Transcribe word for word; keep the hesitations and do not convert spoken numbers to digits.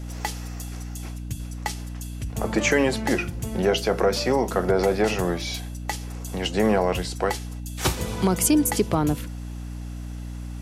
А ты чего не спишь? Я же тебя просил, когда я задерживаюсь, не жди меня, ложись спать. Максим Степанов.